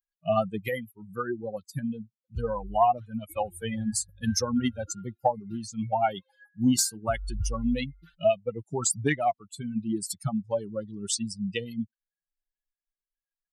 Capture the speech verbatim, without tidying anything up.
Uh, the games were very well attended. There are a lot of N F L fans in Germany. That's a big part of the reason why we selected Germany. Uh, but, of course, the big opportunity is to come play a regular season game.